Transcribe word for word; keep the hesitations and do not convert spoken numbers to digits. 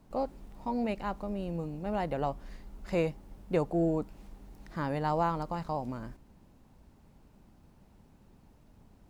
ก็ห้องเมคอัพก็มีมึงไม่เป็นไรเดี๋ยวเราโอเคเดี๋ยวกูหาเวลาว่างแล้วก็ให้เขาออกมา